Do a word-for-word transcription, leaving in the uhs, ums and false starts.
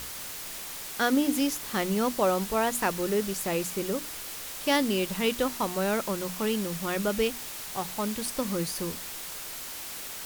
আমি যি স্থানীয় পৰম্পৰা চাবলৈ বিচাৰিছিলো সেয়া নিৰ্ধাৰিত সময়ৰ অনুসৰি নোহোৱাৰ বাবে অসন্তুষ্ট হৈছোঁ।